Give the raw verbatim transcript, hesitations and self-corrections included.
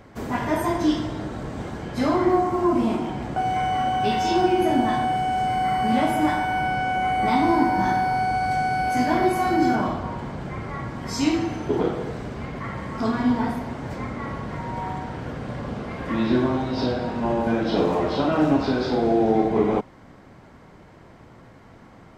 高崎、上毛高原、越後湯沢、浦佐、長岡、燕三条、終止まります。にじゅうまん線の電車は車内の清掃をこれから